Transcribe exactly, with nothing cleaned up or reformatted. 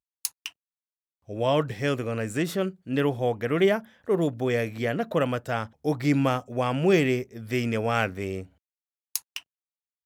World Health Organization nĩ rũhonge rũrĩa rũrũmbũyagia na kũramata ũgima wa mwĩrĩ thĩinĩ wa thĩ.